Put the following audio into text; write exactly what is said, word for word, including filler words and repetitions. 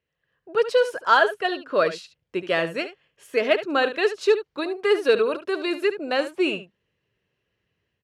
بہٕ چھس از کل خۄش تکیاز صحت مرکز چھ کنہ تہ ضرورتہٕ وِزِ نزدیک۔